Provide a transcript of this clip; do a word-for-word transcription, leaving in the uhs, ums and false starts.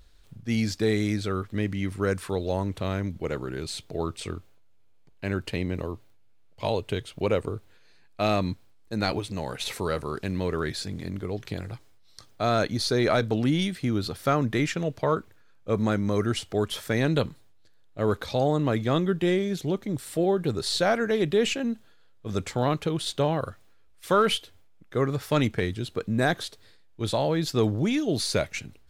these days, or maybe you've read for a long time, whatever it is, sports or entertainment or politics, whatever. Um, and that was Norris forever in motor racing in good old Canada. Uh, you say, I believe he was a foundational part of my motorsports fandom. I recall in my younger days looking forward to the Saturday edition of the Toronto Star. First, go to the funny pages, but next was always the wheels section.